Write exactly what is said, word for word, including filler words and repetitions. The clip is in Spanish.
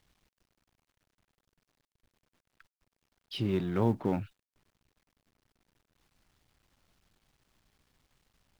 Qué loco.